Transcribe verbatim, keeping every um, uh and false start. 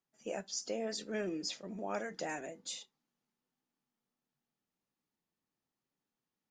The upstairs rooms from water damage.